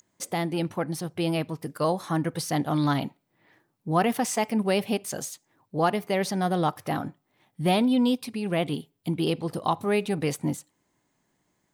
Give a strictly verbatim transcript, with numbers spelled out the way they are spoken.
understand the importance of being able to go one hundred percent online. What if a second wave hits us? What if there's another lockdown? Then you need to be ready and be able to operate your business